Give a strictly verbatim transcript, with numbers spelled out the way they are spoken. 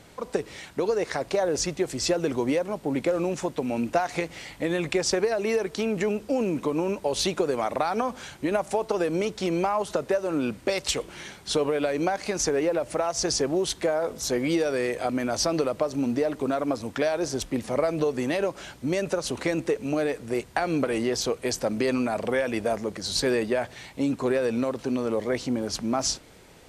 Luego de hackear el sitio oficial del gobierno, publicaron un fotomontaje en el que se ve al líder Kim Jong-un con un hocico de marrano y una foto de Mickey Mouse tatuado en el pecho. Sobre la imagen se leía la frase "se busca", seguida de "amenazando la paz mundial con armas nucleares, despilfarrando dinero mientras su gente muere de hambre". Y eso es también una realidad, lo que sucede allá en Corea del Norte, uno de los regímenes más